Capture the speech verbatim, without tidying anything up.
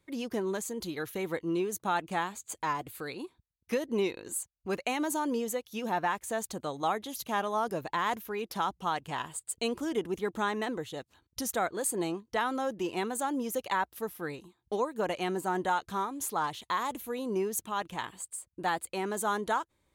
You can listen to your favorite news podcasts ad-free. Good news. With Amazon Music, you have access to the largest catalog of ad-free top podcasts included with your Prime membership. To start listening, download the Amazon Music app for free or go to amazon.com slash ad-free news podcasts. That's Amazon dot com.